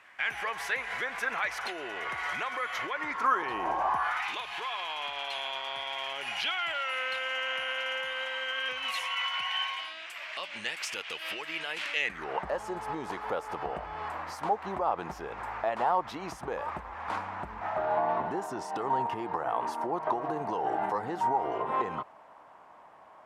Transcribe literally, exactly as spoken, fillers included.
And from Saint Vincent High School, number twenty-three, LeBron James. Up next at the forty-ninth Annual Essence Music Festival, Smokey Robinson and Al G. Smith. This is Sterling K. Brown's fourth Golden Globe for his role in